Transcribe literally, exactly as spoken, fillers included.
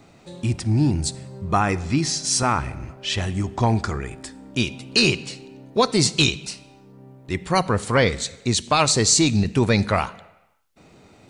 It means, by this sign shall you conquer it. It, it? What is it? The proper phrase is parce signe tu vaincras.